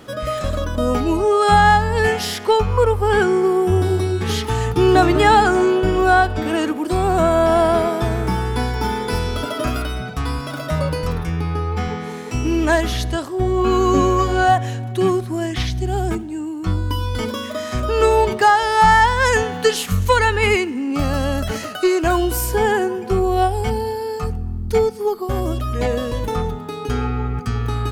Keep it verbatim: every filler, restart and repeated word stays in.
Como as, como orvalhos na minha alma a querer bordar, nesta rua tudo é estranho, nunca antes fora minha, e não sendo a tudo agora.